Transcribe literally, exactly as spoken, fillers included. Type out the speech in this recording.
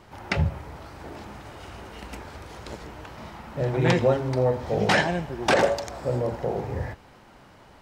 And we need one more pole. One more pole here.